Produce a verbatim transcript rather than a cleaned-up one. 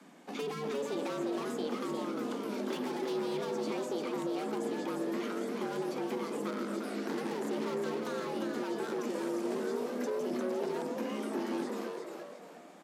ให้ได้ให้สีดำสีสีดำในกรณีนี้เราจะใช้สีดำสีดำสีดำค่ะเพราะว่าเราใช้กระดาษสาถ้าเกิดสีดำสีไปเราก็เอาสีดำสีดำ